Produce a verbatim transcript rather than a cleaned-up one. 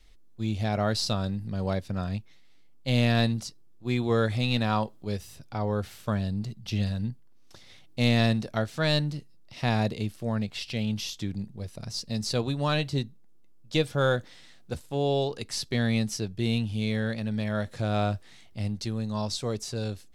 we had our son, my wife and I, and we were hanging out with our friend, Jen, and our friend had a foreign exchange student with us. And so we wanted to give her the full experience of being here in America and doing all sorts of